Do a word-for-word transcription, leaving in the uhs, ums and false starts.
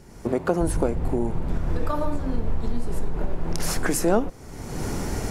메카 선수가 있고. 메카 선수는 이길 수 있을까요? 글쎄요?